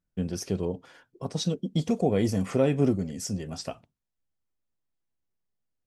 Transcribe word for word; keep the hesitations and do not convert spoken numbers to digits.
るんですけど、私のい、いとこが以前フライブルグに住んでいました。